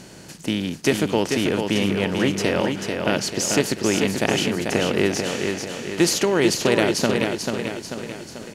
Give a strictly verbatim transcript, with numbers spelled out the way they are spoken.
The difficulty, the difficulty of being in retail, retail uh, specifically uh, in fashion retail, is, is this story is played out so many